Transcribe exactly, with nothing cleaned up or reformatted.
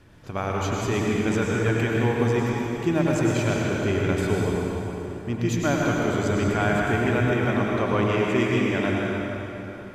A városi cég vezetőjeként dolgozik, kinevezéssel öt évre szól. Mint ismert, a Közüzemi Kft. Életében a tavalyi év végén jelent